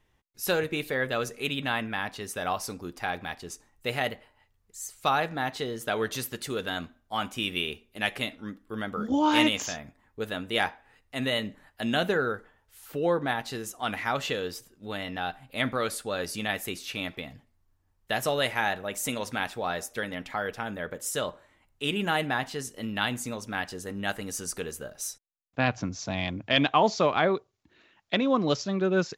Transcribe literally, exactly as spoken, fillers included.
So to be fair, that was eighty-nine matches that also include tag matches. They had five matches that were just the two of them on T V, and I can't re- remember what? anything with them. Yeah. And then another four matches on house shows when uh, Ambrose was United States champion. That's all they had, like, singles match-wise during their entire time there. But still, eighty-nine matches and nine singles matches, and nothing is as good as this. That's insane. And also, I anyone listening to this,